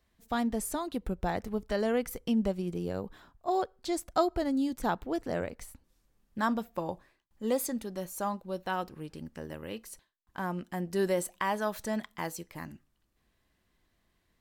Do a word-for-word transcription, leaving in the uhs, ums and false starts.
Find the song you prepared with the lyrics in the video, or just open a new tab with lyrics. Number four, listen to the song without reading the lyrics, um, and do this as often as you can.